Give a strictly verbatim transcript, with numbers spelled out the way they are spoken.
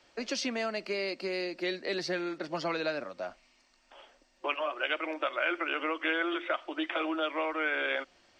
¿Ha dicho Simeone que, que, que él, él es el responsable de la derrota? Bueno, habría que preguntarle a él, pero yo creo que él se adjudica algún error en